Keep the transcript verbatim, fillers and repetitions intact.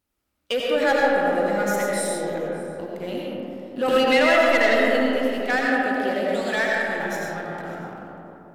Esto es algo que no debes hacer sola, ¿ok? Lo primero es que debes identificar lo que quieres lograr con la relación al trabajo.